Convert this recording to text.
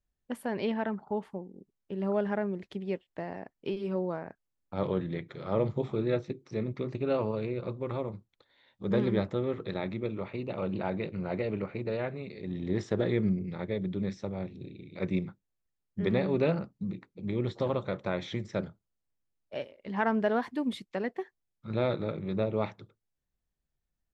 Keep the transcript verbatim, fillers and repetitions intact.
مثلا ايه هرم خوفو اللي هو الهرم الكبير ده؟ ايه هو؟ هقول لك، هرم خوفو ده يا ست زي ما انت قلت كده، هو ايه اكبر هرم، وده اللي امم. بيعتبر العجيبة الوحيدة أو العجائب من العجائب الوحيدة يعني اللي لسه باقية من عجائب الدنيا السبعة القديمة. بناؤه امم. ده بي- بيقولوا استغرق بتاع عشرين سنة. الهرم ده لوحده مش التلاتة؟ لا لا، ده لوحده.